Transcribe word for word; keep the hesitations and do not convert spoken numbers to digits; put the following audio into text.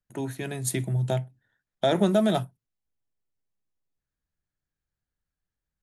producción en sí como tal. A ver, cuéntamela.